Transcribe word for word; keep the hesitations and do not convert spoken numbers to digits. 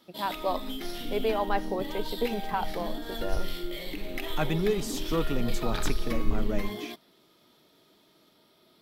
Caps lock. Maybe all my poetry should be in caps lock as well. I've been really struggling to articulate my range.